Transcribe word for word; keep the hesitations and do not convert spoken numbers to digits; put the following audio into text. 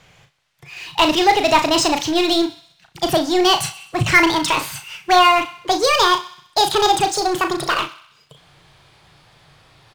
And if you look at the definition of community, it's a unit with common interests, where the unit is committed to achieving something together.